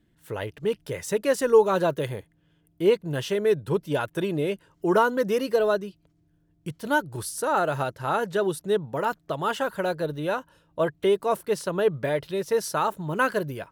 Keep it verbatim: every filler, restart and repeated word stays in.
Flight में कैसे कैसे लोग आ जाते हैं। एक नशे में धुत यात्री ने उड़ान में देरी करवा दी। इतना गुस्सा आ रहा था जब उसने बड़ा तमाशा खड़ा कर दिया और टेक ऑफ़ के समय बैठने से साफ़ मना कर दिया।